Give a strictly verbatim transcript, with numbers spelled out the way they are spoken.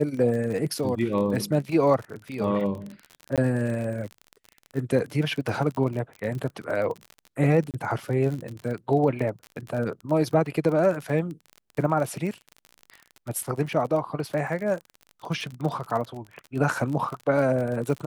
الاكس ار، الفي ار. اسمها الفي ار، الفي ار. اه. آه انت دي مش بتدخلك جوه اللعبه، يعني انت بتبقى قاعد، انت حرفيا انت جوه اللعبه، انت ناقص بعد كده بقى فاهم، تنام على السرير، ما تستخدمش اعضائك خالص في اي حاجه، تخش بمخك على طول، يدخل مخك بقى ذات